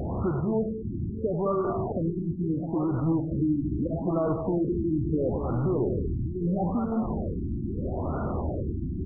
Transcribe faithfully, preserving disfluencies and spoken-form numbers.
produced several committees to reduce the national food import bill. We have been